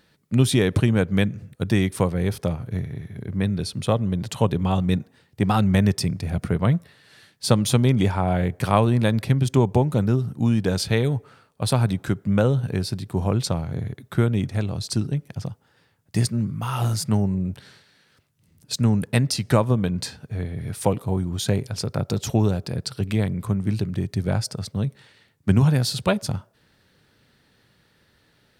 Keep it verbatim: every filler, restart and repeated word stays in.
Nu siger jeg primært mænd, og det er ikke for at være efter øh, mændene som sådan, men jeg tror, det er meget mænd. Det er meget en mandeting, det her prepper, ikke? Som, som egentlig har gravet en eller anden kæmpe stor bunker ned ude i deres have, og så har de købt mad, øh, så de kunne holde sig øh, kørende i et halvt års tid, ikke? Altså, det er sådan meget sådan nogle, sådan nogle anti-government øh, folk over i U S A, altså der, der troede, at, at regeringen kun ville dem det, det værste og sådan noget, ikke? Men nu har det altså spredt sig.